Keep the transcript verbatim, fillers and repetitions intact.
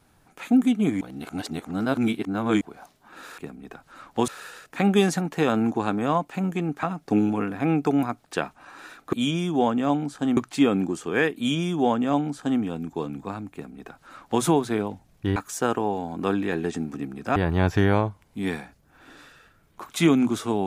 펭귄이 나무이고요. 합니다. 어, 펭귄 생태 연구하며 펭귄파 동물 행동학자 그 이원영 선임 극지연구소의 이원영 선임 연구원과 함께합니다. 어서 오세요. 예. 박사로 널리 알려진 분입니다. 예, 안녕하세요. 예, 극지연구소